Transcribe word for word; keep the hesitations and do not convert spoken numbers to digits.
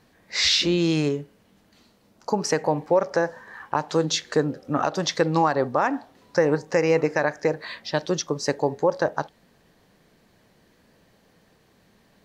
și cum se comportă atunci când, atunci când nu are bani, tărie de caracter, și atunci cum se comportă